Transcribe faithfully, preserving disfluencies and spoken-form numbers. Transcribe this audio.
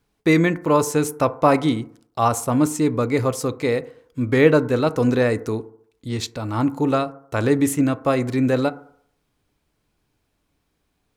Payment process ತಪ್ಪಾಗಿ ಆ ಸಮಸ್ಯೆ ಬಗೆಹರ್ಸೋಕೆ ಬೇಡದ್ದೆಲ್ಲ ತೊಂದ್ರೆ ಆಯ್ತು. ಎಷ್ಟ್ ಅನಾನ್ಕೂಲ, ತಲೆಬಿಸಿನಪ್ಪ ಇದ್ರಿಂದೆಲ್ಲ.